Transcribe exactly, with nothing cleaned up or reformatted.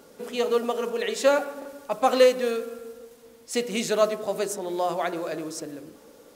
La prière de Maghrib ou l'Isha a parlé de cette hijra du prophète sallallahu alayhi wa sallam.